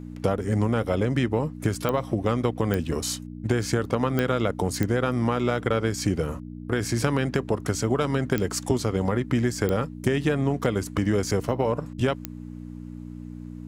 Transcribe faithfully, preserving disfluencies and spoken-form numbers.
en una gala en vivo que estaba jugando con ellos. De cierta manera la consideran malagradecida, precisamente porque seguramente la excusa de Mary Pili será que ella nunca les pidió ese favor y a